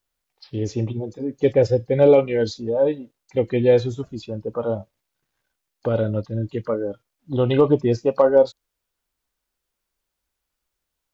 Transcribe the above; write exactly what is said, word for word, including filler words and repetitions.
Sí, es simplemente que te acepten a la universidad y creo que ya eso es suficiente para, para no tener que pagar. Lo único que tienes que pagar